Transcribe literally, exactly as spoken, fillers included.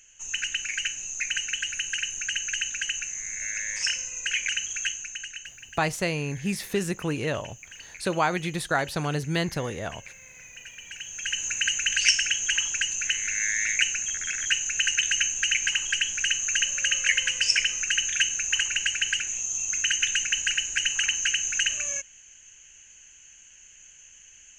by saying he's physically ill. So why would you describe someone as mentally ill?